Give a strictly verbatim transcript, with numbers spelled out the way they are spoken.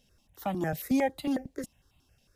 van der veertiende